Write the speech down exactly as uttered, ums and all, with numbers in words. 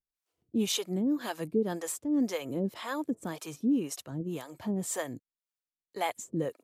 You should now have a good understanding of how the site is used by the young person. Let's look